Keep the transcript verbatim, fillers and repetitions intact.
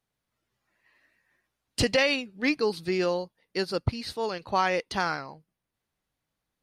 Today Riegelsville is a peaceful and quiet town.